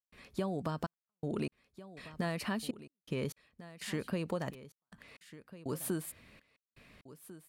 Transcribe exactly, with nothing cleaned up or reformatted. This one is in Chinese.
幺五八八五零幺五八。那查询铁是可以拨打五四四五四四。